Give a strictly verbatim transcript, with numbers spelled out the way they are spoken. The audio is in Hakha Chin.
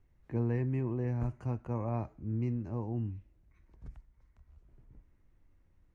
Ka lehmiuh le hakha kar ah min a um.